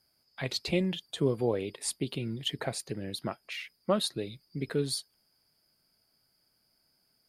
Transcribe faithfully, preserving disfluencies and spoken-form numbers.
I tend to avoid speaking to customers much, mostly because